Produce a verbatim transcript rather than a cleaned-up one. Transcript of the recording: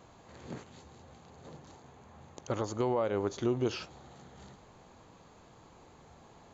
разговаривать любишь